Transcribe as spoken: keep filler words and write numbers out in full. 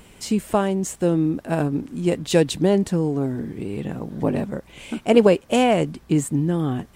she finds them um, yet judgmental or, you know, whatever. Anyway, Ed is not.